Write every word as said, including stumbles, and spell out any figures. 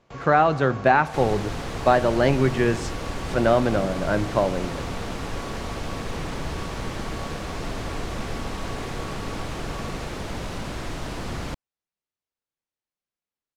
Crowds are baffled by the languages phenomenon, I'm calling it.